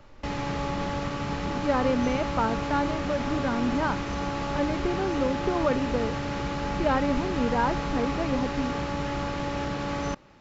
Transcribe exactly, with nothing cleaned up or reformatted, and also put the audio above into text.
જ્યારે મેં પાસ્તાને બધું રાંધ્યા અને તેનો લોચો વળી ગયો ત્યારે હું નિરાશ થઈ ગઈ હતી.